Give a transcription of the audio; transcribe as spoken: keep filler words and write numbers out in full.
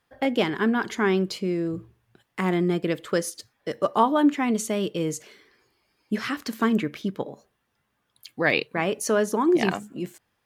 Again, I'm not trying to add a negative twist. All I'm trying to say is you have to find your people. Right. Right. So as long as yeah. you you